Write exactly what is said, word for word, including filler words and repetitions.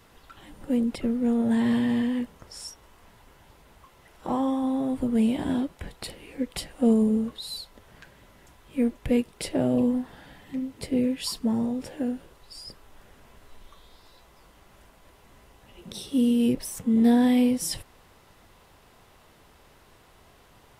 I'm going to relax all the way up to your toes, your big toe and to your small toes. It keeps nice.